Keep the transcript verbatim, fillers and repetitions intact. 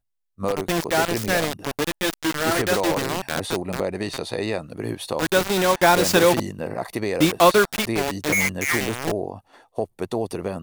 mörk och deprimerande. I februari, när solen började visa sig igen över huvudstaden, endorfiner aktiverades, D-vitaminer fylldes på, hoppet återvände.